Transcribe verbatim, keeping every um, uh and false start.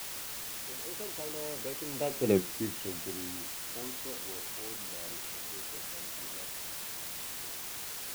Isang China dating back to the fifth century also were owned by the British and Finland.